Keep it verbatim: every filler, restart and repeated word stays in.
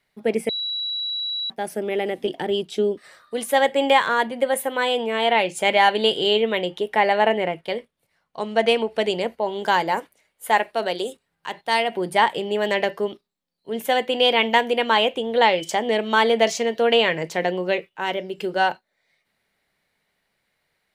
പരിസര സമ്മേളനത്തിൽ അറിയിച്ചു. ഉത്സവത്തിന്റെ ആദ്യ ദിവസമായ ഞായറാഴ്ച രാവിലെ ഏഴ് മണിക്ക് കലവറ നിറയ്ക്കൽ, ഒമ്പത് മുപ്പതിന് പൊങ്കാല, സർപ്പബലി, അത്താഴപൂജ എന്നിവ നടക്കും. ഉത്സവത്തിന്റെ രണ്ടാം ദിനമായ തിങ്കളാഴ്ച നിർമ്മാല്യ ദർശനത്തോടെയാണ് ചടങ്ങുകൾ ആരംഭിക്കുക.